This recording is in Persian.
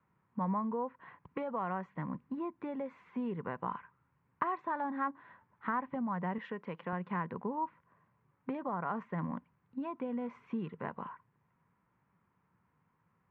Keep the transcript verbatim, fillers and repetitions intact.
مامان گفت ببار آسمون، یه دل سیر ببار. ارسلان هم حرف مادرش رو تکرار کرد و گفت ببار آسمون، یه دل سیر ببار.